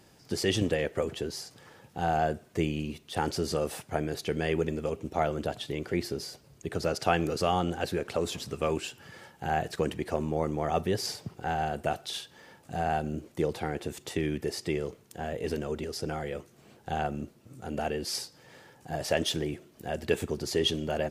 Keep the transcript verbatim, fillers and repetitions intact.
decision day approaches, uh, the chances of Prime Minister May winning the vote in Parliament actually increases. Because as time goes on, as we get closer to the vote, uh, it's going to become more and more obvious uh, that um, the alternative to this deal uh, is a no-deal scenario. Um, and that is uh, essentially uh, the difficult decision that